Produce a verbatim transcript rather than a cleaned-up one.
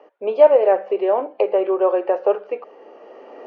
Mila bederatziehun eta hirurogeita zortziko